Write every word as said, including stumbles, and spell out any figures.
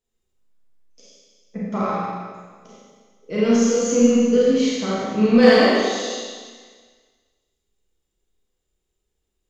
Epá, eu não sou assim muito de arriscar, mas